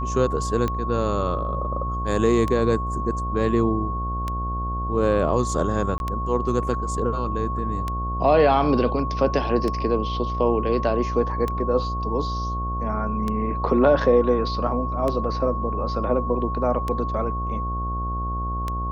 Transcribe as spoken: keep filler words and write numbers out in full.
في شوية أسئلة كده خيالية كده جت جت في بالي و... وعاوز أسألها لك. أنت برضه جات لك أسئلة ولا إيه الدنيا؟ اه يا عم، ده انا كنت فاتح ريدت كده بالصدفة ولقيت عليه شوية حاجات كده يا اسطى. بص يعني كلها خيالية الصراحة. ممكن عاوز ابقى اسألك برضه اسألها لك برضه كده اعرف ردة فعلك ايه.